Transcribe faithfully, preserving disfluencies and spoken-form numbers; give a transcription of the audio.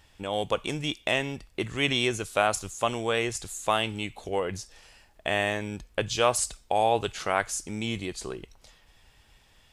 You know, but in the end, it really is a fast and fun ways to find new chords and adjust all the tracks immediately.